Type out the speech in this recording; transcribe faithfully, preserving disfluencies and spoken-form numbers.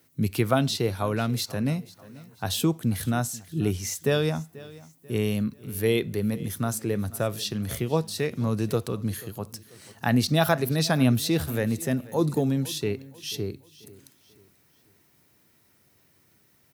מכיוון שהעולם משתנה, השוק נכנס להיסטריה, ובאמת נכנס למצב של מחירות שמעודדות עוד מחירות. אני שנייה אחת לפני שאני אמשיך וניצן עוד גורמים ש... ש...